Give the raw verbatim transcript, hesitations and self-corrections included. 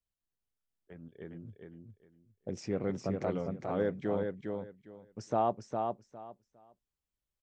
el, el, el cierre del pantalón. A ver, yo, a ver, yo estaba, estaba